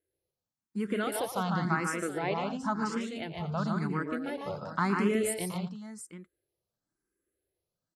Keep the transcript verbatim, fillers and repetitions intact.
You can also find advice for writing, publishing, and promoting your work in my book, Ideas and Ideas in